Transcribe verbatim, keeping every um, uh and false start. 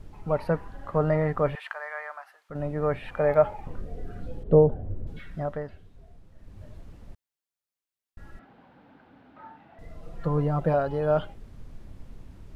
WhatsApp खोलने की कोशिश करेगा या मैसेज पढ़ने की कोशिश करेगा। तो यहाँ पे तो यहाँ पे आ जाएगा